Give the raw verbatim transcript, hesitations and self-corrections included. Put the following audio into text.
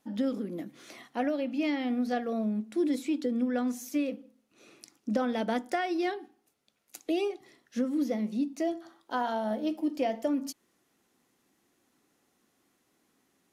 de runes. Alors eh bien nous allons tout de suite nous lancer dans la bataille et je vous invite à écouter attentivement.